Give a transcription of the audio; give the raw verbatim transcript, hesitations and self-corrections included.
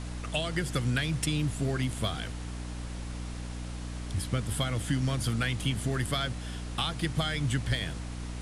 August of nineteen forty-five. He spent the final few months of nineteen forty-five occupying Japan.